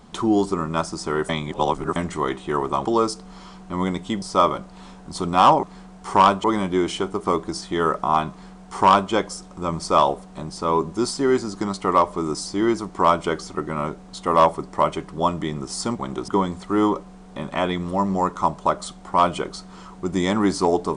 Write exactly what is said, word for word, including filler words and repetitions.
tools that are necessary for elevator Android here with our list, and we're going to keep seven. And so now project what we're going to do is shift the focus here on projects themselves. And so this series is going to start off with a series of projects that are going to start off with project one being the simple windows, going through and adding more and more complex projects with the end result of